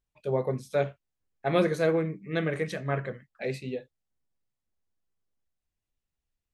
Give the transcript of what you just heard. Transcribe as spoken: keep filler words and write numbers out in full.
te voy a contestar. Además de que sea algo, una emergencia, márcame. Ahí sí ya.